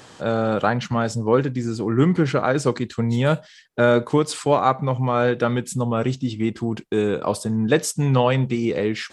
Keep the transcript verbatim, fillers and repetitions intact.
äh, reinschmeißen wollte, dieses olympische Eishockeyturnier, äh, kurz vorab nochmal, damit es nochmal richtig wehtut, äh, aus den letzten neun D E L-Spielen